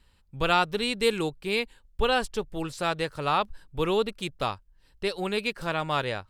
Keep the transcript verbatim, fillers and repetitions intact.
बरादरी दे लोकें भ्रश्ट पुलसा दे खलाफ बरोध कीता ते उ'नें गी खरा मारेआ।